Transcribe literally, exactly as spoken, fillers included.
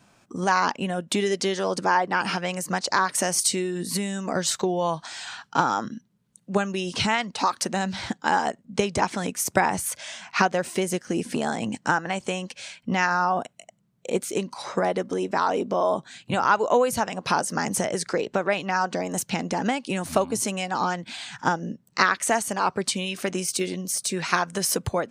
La, you know, due to the digital divide, not having as much access to Zoom or school, um, when we can talk to them, uh, they definitely express how they're physically feeling. Um, and I think now it's incredibly valuable. You know, always having a positive mindset is great, but right now during this pandemic, you know, focusing in on um, access and opportunity for these students to have the support